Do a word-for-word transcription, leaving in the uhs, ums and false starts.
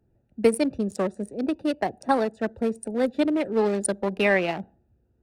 Byzantine sources indicate that Telex replaced the legitimate rulers of Bulgaria.